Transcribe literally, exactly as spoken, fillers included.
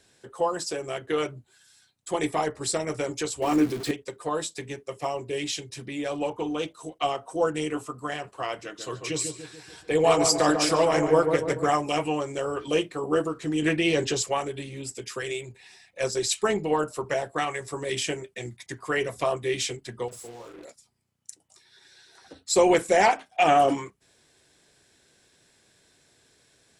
the course, and a good twenty-five percent of them just wanted to take the course to get the foundation to be a local lake co uh, coordinator for grant projects, or just they want to start shoreline work at the ground level in their lake or river community and just wanted to use the training as a springboard for background information and to create a foundation to go forward with. So with that, um,